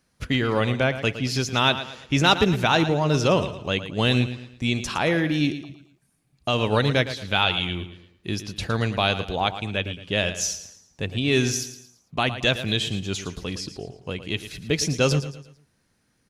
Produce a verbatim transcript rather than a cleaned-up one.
for your running back. Like he's just not, he's not been valuable on his own. Like when the entirety of a running back's value is determined by the blocking that he gets, then he is by definition just replaceable. Like if Mixon doesn't